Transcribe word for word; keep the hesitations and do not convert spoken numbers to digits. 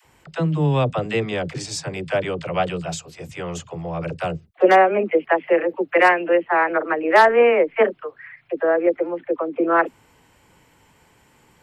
Dando a pandemia, a crise sanitaria, o traballo de asociacións como a Bertal. Afortunadamente estáse recuperando esa normalidade, é certo que todavía temos que continuar